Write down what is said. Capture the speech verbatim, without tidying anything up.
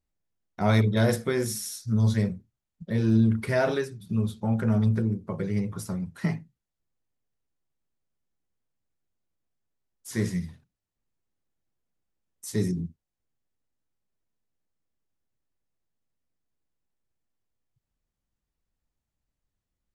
A ver, ya después, no sé, el qué darles, no, supongo que nuevamente el papel higiénico está bien. Sí, sí, sí, sí.